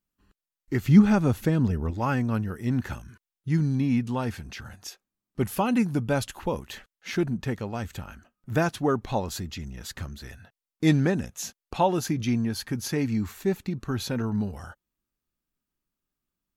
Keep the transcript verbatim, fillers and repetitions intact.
If you have a family relying on your income, you need life insurance. But finding the best quote shouldn't take a lifetime. That's where Policy Genius comes in. In minutes, Policy Genius could save you fifty percent or more.